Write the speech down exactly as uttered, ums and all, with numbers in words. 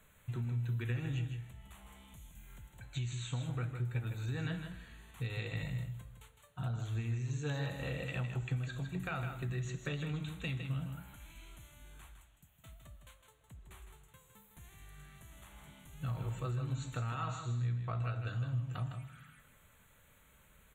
muito grande de sombra, que eu quero dizer, né? É, às vezes é, é um pouquinho mais complicado, porque daí você perde muito tempo, né? Não, eu vou fazendo uns traços meio quadradão e tal.